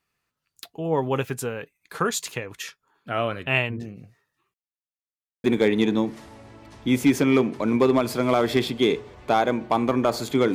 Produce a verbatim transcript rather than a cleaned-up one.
Or what if it's a cursed couch? Oh, and, it, and mm. ഇതിന് കഴിഞ്ഞിരുന്നു. ഈ സീസണിലും ഒൻപത് മത്സരങ്ങൾ അവശേഷിക്കെ താരം പന്ത്രണ്ട് അസിസ്റ്റുകൾ